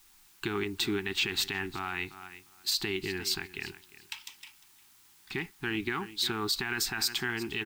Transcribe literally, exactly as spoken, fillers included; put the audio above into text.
go into an H A standby state in a second. Okay, there you go. So status has turned in